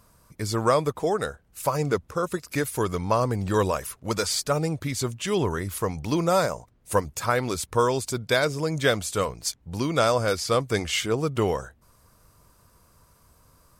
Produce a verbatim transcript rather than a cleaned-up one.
is around the corner. Find the perfect gift for the mom in your life with a stunning piece of jewelry from Blue Nile. From timeless pearls to dazzling gemstones, Blue Nile has something she'll adore.